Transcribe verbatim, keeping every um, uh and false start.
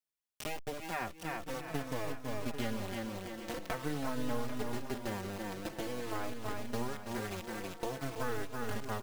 Begin. Everyone knows the